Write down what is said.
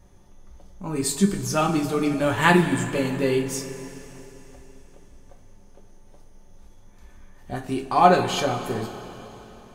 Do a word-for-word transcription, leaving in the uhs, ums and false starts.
All these stupid zombies don't even know how to use Band-Aids. At the auto shop, there's